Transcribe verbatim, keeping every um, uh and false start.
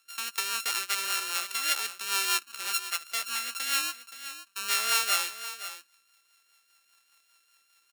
few things that you're going to want to look at would be gross profit margin. Know, like,